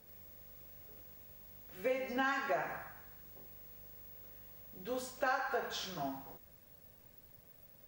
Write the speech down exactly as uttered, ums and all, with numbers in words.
Веднага. Достатъчно.